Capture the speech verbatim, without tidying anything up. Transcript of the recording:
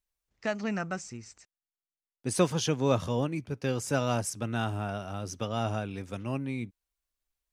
Katrina Bassist. בסוף השבוע האחרון התפטר שר ההסברה הלבנוני